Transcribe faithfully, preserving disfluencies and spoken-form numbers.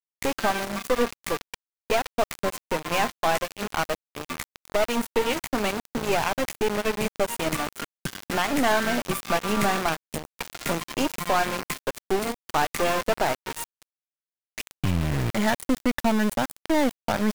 Willkommen zurück. Der Podcast für mehr Freude im Arbeitsleben. Der inspiriert für Menschen, die ihr Arbeitsleben Revue passieren lassen. Mein Name ist Marie Martin und ich freue mich, dass du heute dabei bist. Herzlich willkommen, Saskia. Ich freue mich